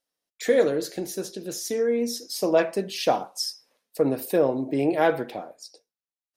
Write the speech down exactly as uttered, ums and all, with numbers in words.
Trailers consist of a series selected shots from the film being advertised.